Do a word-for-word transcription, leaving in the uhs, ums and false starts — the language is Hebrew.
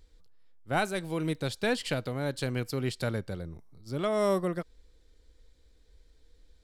ואז הגבול מתשתש כשאת אומרת שהם ירצו להשתלט עלינו. זה לא כל כך...